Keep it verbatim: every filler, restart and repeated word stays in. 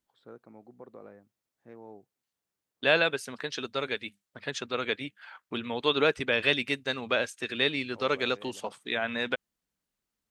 خسارة كان موجود برضه على ايام هو هو لا لا بس ما كانش للدرجه دي، ما كانش للدرجه دي. والموضوع دلوقتي بقى غالي جدا وبقى استغلالي هو لدرجه بقى لا غالي توصف حصل. يعني.